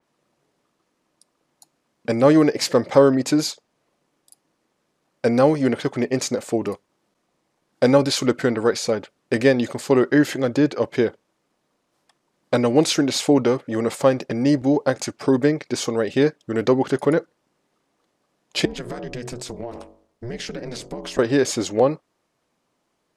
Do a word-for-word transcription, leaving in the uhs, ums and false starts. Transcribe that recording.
And now you want to expand parameters. And now you want to click on the internet folder. And now this will appear on the right side. Again, you can follow everything I did up here. And now once you're in this folder, you want to find Enable Active Probing, this one right here. You want to double click on it. Change the value data to one. Make sure that in this box right here it says one.